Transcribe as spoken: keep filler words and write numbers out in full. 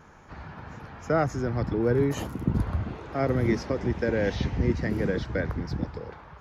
száztizenhat lóerős, három egész hat literes, négy hengeres Perkins motor.